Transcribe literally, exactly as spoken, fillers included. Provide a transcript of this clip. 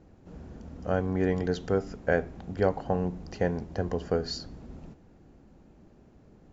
I'm meeting Lisbeth at Giok Hong Tian Temple first.